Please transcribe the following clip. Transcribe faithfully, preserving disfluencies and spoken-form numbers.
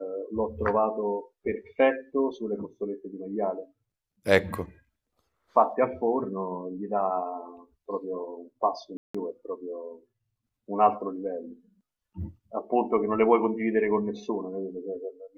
eh, l'ho trovato perfetto sulle costolette di maiale. Ecco. Fatte al forno gli dà proprio un passo in più, è proprio un altro livello. Appunto che non le puoi condividere con nessuno, capito? Cioè,